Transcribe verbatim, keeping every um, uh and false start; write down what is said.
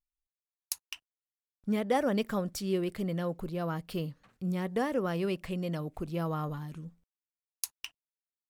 Nyandarua nĩ kaunti yũĩkaine na ũkũria wa kĩ? Nyandarua yũĩkaine na ũkũria wa waru.